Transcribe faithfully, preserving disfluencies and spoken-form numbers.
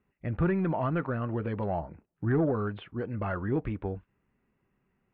and putting them on the ground where they belong. Real words written by real people